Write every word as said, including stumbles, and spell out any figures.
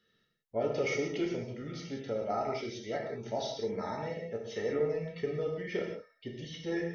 Walter Schulte von Brühls literarisches Werk umfasst Romane, Erzählungen, Kinderbücher, Gedichte